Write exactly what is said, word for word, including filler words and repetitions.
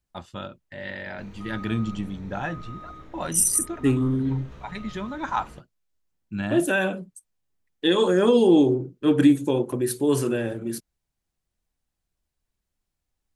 Rafa é a, divi- a grande divindade, ela pode se tornar Sim. a religião da garrafa, né? Pois é. Eu, eu, eu brinco com, com a minha esposa, né? Minha